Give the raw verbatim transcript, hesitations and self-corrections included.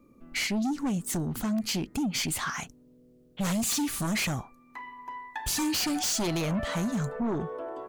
十一位祖方指定食材：兰溪佛手、天山雪莲培养物、